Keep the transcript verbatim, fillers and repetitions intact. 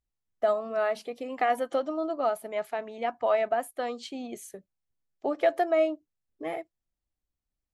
Então, eu acho que aqui em casa todo mundo gosta, minha família apoia bastante isso. Porque eu também, né?